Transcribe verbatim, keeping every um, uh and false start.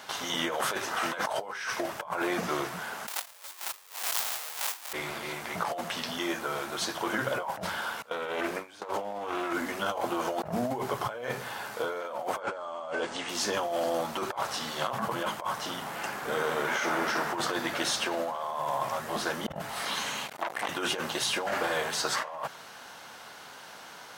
qui en fait est une accroche pour parler de les, les, les grands piliers de, de cette revue. Alors, euh, nous avons euh, une heure devant nous à peu près. Euh, on va la, la diviser en deux parties. Hein. Première partie, euh, je, je poserai des questions à, à nos amis. Et puis deuxième question, ben, ça sera